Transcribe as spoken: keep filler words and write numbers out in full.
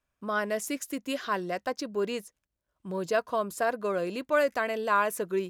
मानसीक स्थिती हाल्ल्या ताची बरीच, म्हज्या खोमसार गळयली पळय ताणे लाळ सगळी.